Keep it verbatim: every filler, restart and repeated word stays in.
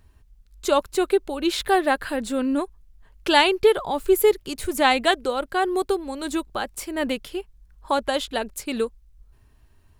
চকচকে পরিষ্কার রাখার জন্য ক্লায়েন্টের অফিসের কিছু জায়গা দরকার মতো মনোযোগ পাচ্ছে না দেখে হতাশ লাগছিল।